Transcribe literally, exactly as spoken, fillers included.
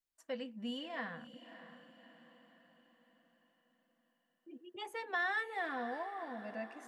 Feliz día. Feliz fin de semana. Oh, ¿verdad que